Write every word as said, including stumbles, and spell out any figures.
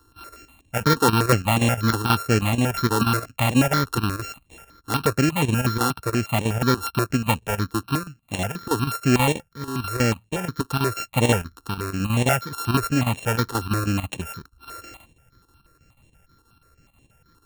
A preto dnes máme na našej najnovšej rovine Karnovej kríž. Je to príbeh muža, ktorý sa rozhodol vstúpiť do politiky a rýchlo zistil, že politika je stroj, ktorý nerad slušného človeka zmení na kusy.